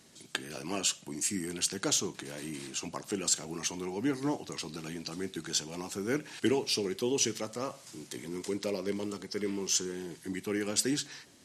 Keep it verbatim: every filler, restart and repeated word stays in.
que además coincide en este caso, que hay, son parcelas que algunas son del Gobierno, otras son del Ayuntamiento y que se van a ceder, pero sobre todo se trata, teniendo en cuenta la demanda que tenemos eh, en Vitoria-Gasteiz,